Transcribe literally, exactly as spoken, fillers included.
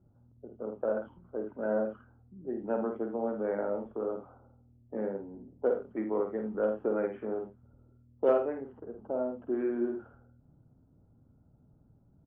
It's been a fast face mask. These numbers are going down, so, and that people are getting vaccination. So I think it's time to